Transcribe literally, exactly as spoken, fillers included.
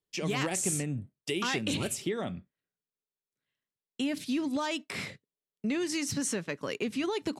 of yes. recommendations. I, Let's hear them. If you like Newsies specifically, if you like the